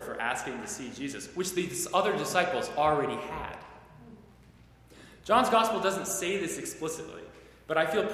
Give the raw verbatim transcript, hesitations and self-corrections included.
for asking to see Jesus, which these other disciples already had. John's gospel doesn't say this explicitly, but I feel